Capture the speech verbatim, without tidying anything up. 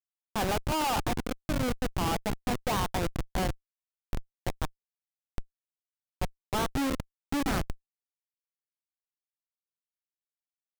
แล้วก็อันนี้มีหมอจะให้ยาไปเออว่าที่ที่หนัก